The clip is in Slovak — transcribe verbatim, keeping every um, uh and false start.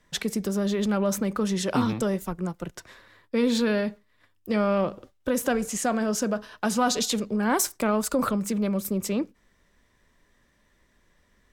keď si to zažiješ na vlastnej koži, že mm-hmm. ah, to je fakt na prd. Vieš, že jo, predstaviť si samého seba. A zvlášť ešte u nás, v Kráľovskom Chlumci v nemocnici,